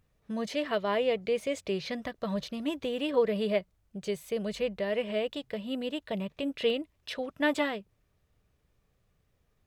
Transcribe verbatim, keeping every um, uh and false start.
मुझे हवाई अड्डे से स्टेशन तक पहुँचने में देरी हो रही है, जिससे मुझे डर है कि कहीं मेरी कनेक्टिंग ट्रेन छूट न जाए।